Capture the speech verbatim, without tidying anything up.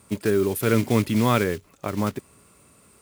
Unite îl oferă în continuare armatei